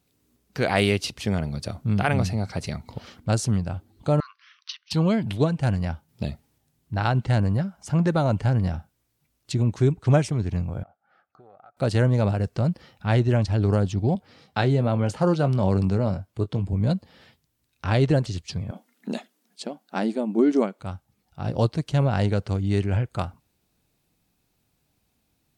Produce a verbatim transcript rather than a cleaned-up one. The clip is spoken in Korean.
그 아이에 집중하는 거죠. 음, 다른 거 음. 생각하지 않고. 맞습니다. 그러니까 집중을 누구한테 하느냐? 네. 나한테 하느냐? 상대방한테 하느냐? 지금 그, 그 말씀을 드리는 거예요. 그 아까 제레미가 말했던 아이들이랑 잘 놀아주고 아이의 마음을 사로잡는 어른들은 보통 보면 아이들한테 집중해요. 네. 그렇죠? 아이가 뭘 좋아할까? 아이, 어떻게 하면 아이가 더 이해를 할까?